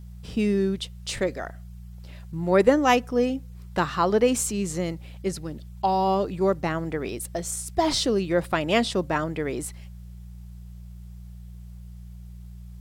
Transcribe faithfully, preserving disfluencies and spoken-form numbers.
huge trigger. More than likely, the holiday season is when all your boundaries, especially your financial boundaries,